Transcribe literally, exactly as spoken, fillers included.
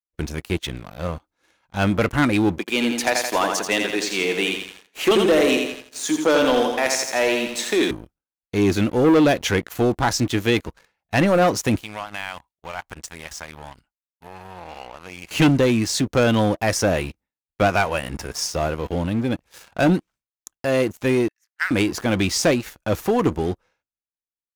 into the kitchen. Like, oh. Um, but apparently it will begin test flights at the end of this year. The Hyundai Supernal S A two is an all-electric four-passenger vehicle. Anyone else thinking right now, what happened to the S A one? Oh, the Hyundai Supernal S A. But that went into the side of a Horning, didn't it? Um, uh, it's the it's going to be safe, affordable,